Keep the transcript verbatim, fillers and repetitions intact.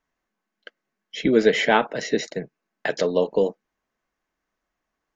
She was a shop assistant at the local